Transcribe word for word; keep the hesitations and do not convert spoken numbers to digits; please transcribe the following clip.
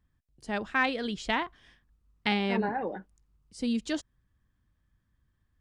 So, hi, Alicia. Um, Hello. So, you've just